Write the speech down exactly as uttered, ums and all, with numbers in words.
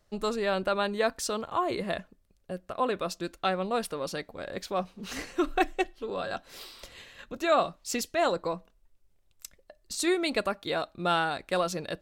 tosiaan tämän jakson aihe, että olipas nyt aivan loistava segue, eikö vaan? Luoja. Mut joo, siis pelko. Syy, minkä takia mä kelasin, että